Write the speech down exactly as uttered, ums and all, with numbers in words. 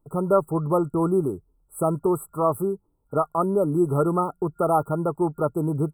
Uttarakhand football टोलीले सन्तोष trophy र अन्य लिगहरूमा उत्तराखण्डको प्रतिनिधित्व